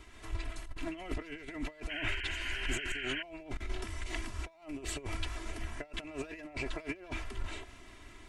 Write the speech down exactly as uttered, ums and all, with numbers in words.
Ну и прибежим по этому затяжному пандусу. Когда-то на заре наших пробегов